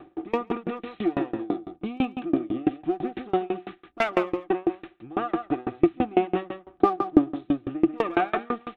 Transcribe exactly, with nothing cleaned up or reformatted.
Produção inclui exposições, palestras, mostras de cinema, concursos literários